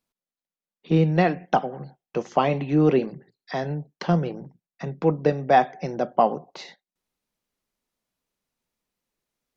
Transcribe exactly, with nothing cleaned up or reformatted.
He knelt down to find Urim and Thummim and put them back in the pouch.